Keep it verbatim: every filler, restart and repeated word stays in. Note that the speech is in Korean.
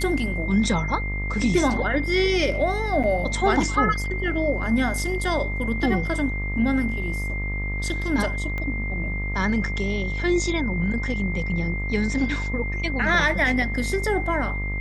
엄청 긴 거. 뭔지 알아? 그게 있어? 있어? 알지? 어, 어, 처음 많이 팔아, 봤어. 실제로. 아니야, 심지어 그 어. 롯데백화점 그만한 길이 있어. 나, 식품자, 식품 가면. 나는 그게 현실에는 없는 크기인데 그냥 연습용으로 크게 본 아, 거라고. 아니야, 아니야. 그 실제로 팔아.